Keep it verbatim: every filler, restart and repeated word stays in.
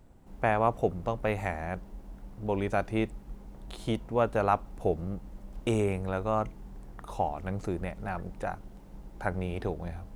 แปลว่าผมต้องไปหาบริษัทที่คิดว่าจะรับผมเองแล้วก็ขอหนังสือแนะนำจากทางนี้ถูกไหมครับ